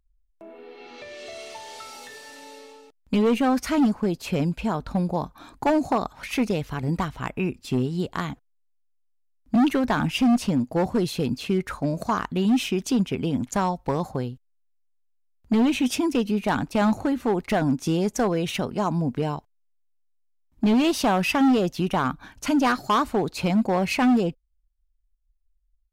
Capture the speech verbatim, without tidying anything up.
纽约州参议会全票通过公获世界法人大法日决议案。民主党申请国会选区重划临时禁止令遭驳回。纽约市清洁局长将恢复整洁作为首要目标。纽约小商业局长参加华府全国商业